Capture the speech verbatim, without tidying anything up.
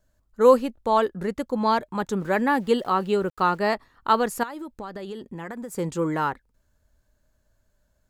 ரோஹித் பால், ரிதுகுமார் மற்றும் ரன்னா கில் ஆகியோருக்காக அவர் சாய்வுப் பாதையில் நடந்து சென்றுள்ளார்.